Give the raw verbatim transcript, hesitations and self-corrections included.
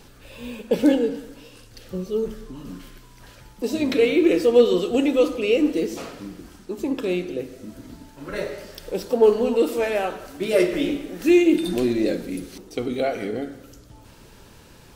Es increíble, somos los únicos clientes. Es increíble. Hombre. Es como el mundo fuera V I P. Sí. Muy V I P. So we got here.